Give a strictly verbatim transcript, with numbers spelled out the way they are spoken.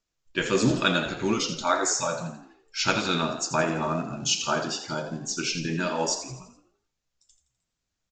Der Versuch einer katholischen Tageszeitung scheiterte nach zwei Jahren an Streitigkeiten zwischen den Herausgebern.